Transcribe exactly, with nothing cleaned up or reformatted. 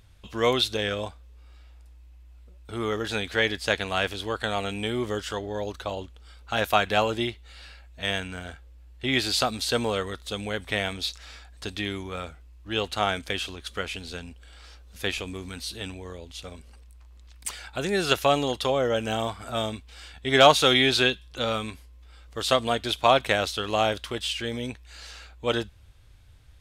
Rosedale, who originally created Second Life, is working on a new virtual world called High Fidelity, and uh, he uses something similar with some webcams to do uh, real-time facial expressions and facial movements in world. So I think this is a fun little toy right now. Um, you could also use it um, for something like this podcast or live Twitch streaming. What it